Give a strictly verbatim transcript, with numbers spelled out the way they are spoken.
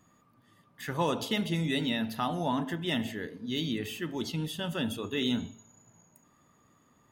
此后天平元年常务王之变时，也以士部卿身份所对应。